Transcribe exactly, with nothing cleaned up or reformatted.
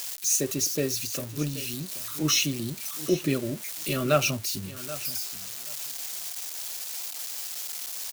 Cette espèce vit en Bolivie, au Chili, au Pérou et en Argentine.